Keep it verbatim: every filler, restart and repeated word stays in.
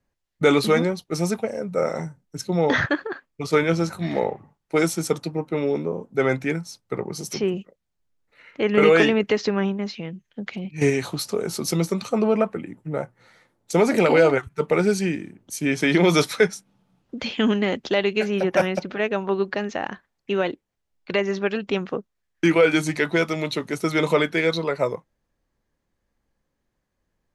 De los Ujú. sueños, pues haz de cuenta. Es como, los sueños es como, puedes hacer tu propio mundo de mentiras, pero pues es tu Sí, propio. el Pero único hey, límite es tu imaginación. Ok. eh, justo eso, se me está antojando ver la película. Se me hace que la Ok, voy a ver. ¿Te parece si, si seguimos después? de una, claro que sí, yo también estoy por acá un poco cansada. Igual, gracias por el tiempo. Igual, Jessica, cuídate mucho, que estés bien, ojalá y te hayas relajado.